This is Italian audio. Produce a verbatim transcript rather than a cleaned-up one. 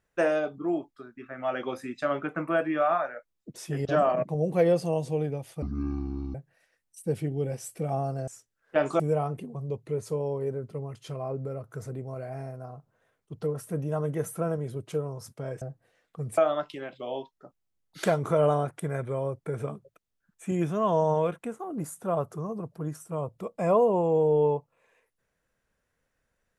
è brutto se ti fai male così, cioè manca il tempo di arrivare. Sì, già... comunque io sono solito a fare queste figure strane. Ancora... anche quando ho preso il retromarcia all'albero a casa di Morena, tutte queste dinamiche strane mi succedono spesso. Consider- la macchina è rotta. Che ancora la macchina è rotta, esatto. Sì, sono perché sono distratto, sono troppo distratto e ho